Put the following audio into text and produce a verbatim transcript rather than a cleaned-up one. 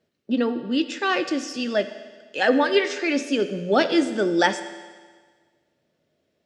you know, we try to see like, I want you to try to see like, what is the less